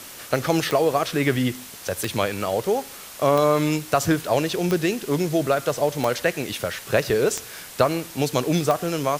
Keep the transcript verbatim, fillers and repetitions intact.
Dann kommen schlaue Ratschläge wie, setz dich mal in ein Auto. Ähm, das hilft auch nicht unbedingt. Irgendwo bleibt das Auto mal stecken, ich verspreche es. Dann muss man umsatteln, im